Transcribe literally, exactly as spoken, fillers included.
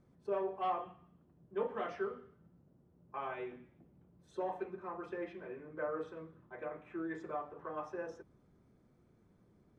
So, um, no pressure. I softened the conversation. I didn't embarrass him. I got him curious about the process.